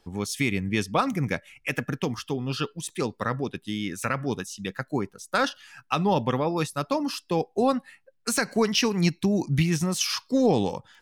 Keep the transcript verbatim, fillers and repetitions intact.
в сфере инвестбанкинга, это при том, что он уже успел поработать и заработать себе какой-то стаж, оно оборвалось на том, что он закончил не ту бизнес-школу.